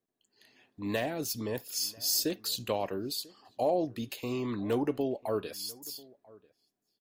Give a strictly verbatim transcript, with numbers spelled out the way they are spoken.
Nasmyth's six daughters all became notable artists.